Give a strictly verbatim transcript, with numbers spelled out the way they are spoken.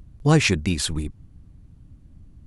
Why should these weep?